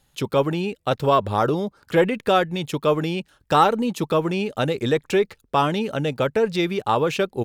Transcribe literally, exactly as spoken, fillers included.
ચુકવણી અથવા ભાડું, ક્રેડિટ કાર્ડની ચુકવણી, કારની ચુકવણી અને ઇલેક્ટ્રિક, પાણી અને ગટર જેવી આવશ્યક